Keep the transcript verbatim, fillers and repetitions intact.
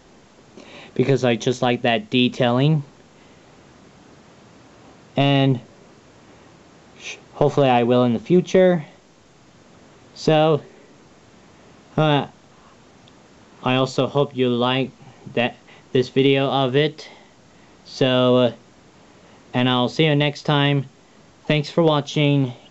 because I just like that detailing. And hopefully I will in the future. So uh, I also hope you like that this video of it. So uh, and I'll see you next time. Thanks for watching.